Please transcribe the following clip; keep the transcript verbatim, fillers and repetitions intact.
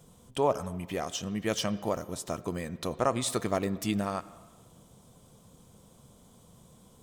Tuttora non mi piace, non mi piace ancora questo argomento, però visto che Valentina